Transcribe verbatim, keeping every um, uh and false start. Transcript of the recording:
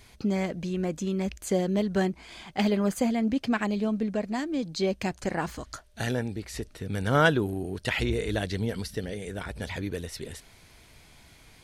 بمدينة ملبورن. أهلا وسهلا بك معنا اليوم بالبرنامج كابتن رافق. أهلا بك ست منال، وتحية إلى جميع مستمعي إذاعتنا الحبيبة الاس بي اس.